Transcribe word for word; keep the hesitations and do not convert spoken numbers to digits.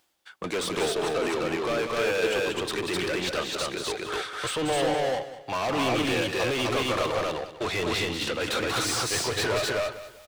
ゲストお二人を迎えてちょっとつけてみたりしたんですけど、その、まあ、ある意味でアメリカからのお返事いただいております。こちら